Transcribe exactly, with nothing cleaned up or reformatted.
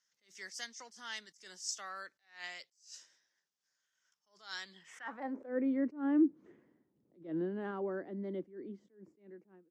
If you're Central Time, it's going to start at, hold on, seven thirty your time. Again, in an hour. And then if you're Eastern Standard Time,